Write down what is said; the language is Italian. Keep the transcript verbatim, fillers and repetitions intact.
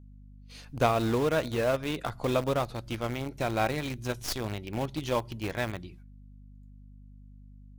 Da allora Yaevee ha collaborato attivamente alla realizzazione di molti giochi di Remedy.